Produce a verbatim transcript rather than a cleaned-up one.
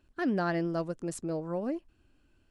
I'm not in love with Miss Milroy.